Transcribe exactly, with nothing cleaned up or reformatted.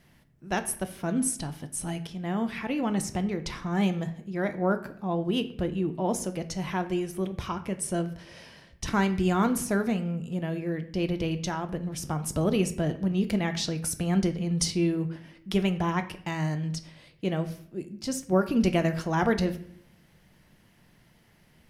that's the fun stuff. It's like, you know, how do you want to spend your time? You're at work all week, but you also get to have these little pockets of time beyond serving, you know, your day-to-day job and responsibilities. But when you can actually expand it into giving back and, you know, just working together collaborative.